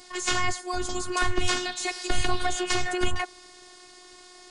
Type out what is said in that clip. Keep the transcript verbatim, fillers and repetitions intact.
His last words was my name. Now check it. I'm pressing check to the